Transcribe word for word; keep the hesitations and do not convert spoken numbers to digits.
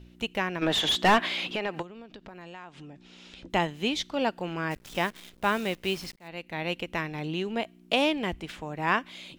τι κάναμε σωστά για να μπορούμε να το επαναλάβουμε. Τα δύσκολα κομμάτια πάμε επίσης καρέ καρέ και τα αναλύουμε ένα τη φορά